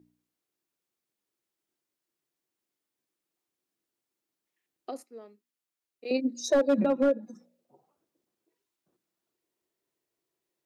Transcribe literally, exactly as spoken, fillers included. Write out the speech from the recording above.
اصلا. ايه الشر ده برضه؟